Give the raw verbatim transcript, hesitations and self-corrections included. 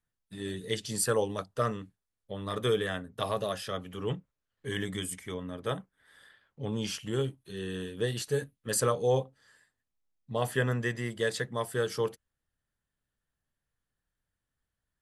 e, eşcinsel olmaktan, onlar da öyle yani, daha da aşağı bir durum. Öyle gözüküyor onlarda. Onu işliyor. E, ve işte mesela o mafyanın dediği gerçek mafya short